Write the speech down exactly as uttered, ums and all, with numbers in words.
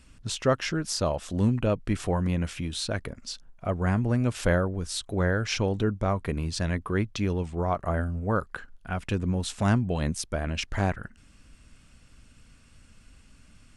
The structure itself loomed up before me in a few seconds, a rambling affair with square-shouldered balconies and a great deal of wrought iron work, after the most flamboyant Spanish pattern.